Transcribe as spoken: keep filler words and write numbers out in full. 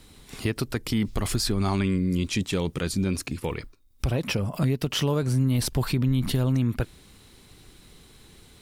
Je to taký profesionálny ničiteľ prezidentských volieb. Prečo? Je to človek s nespochybniteľným... Pre...